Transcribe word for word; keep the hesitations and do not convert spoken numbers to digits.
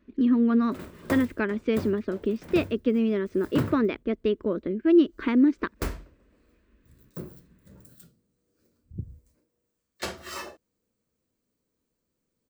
日本語のダラスから失礼しますを消してエッケゼミダラスのいっぽんでやっていこうというふうに変えました。